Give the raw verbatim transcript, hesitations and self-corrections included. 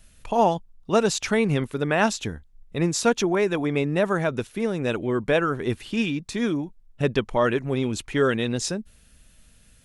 Paul, let us train him for the Master, and in such a way that we may never have the feeling that it were better if he, too, had departed when he was pure and innocent.